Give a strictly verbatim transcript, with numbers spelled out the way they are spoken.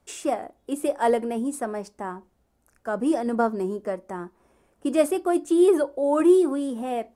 शिष्य इसे अलग नहीं समझता, कभी अनुभव नहीं करता कि जैसे कोई चीज़ ओढ़ी हुई है